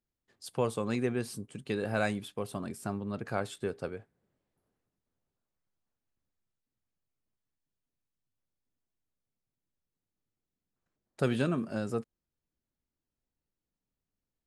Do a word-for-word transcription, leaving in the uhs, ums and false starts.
Spor salonuna gidebilirsin. Türkiye'de herhangi bir spor salonuna gitsen bunları karşılıyor tabii. Tabii canım, e, zaten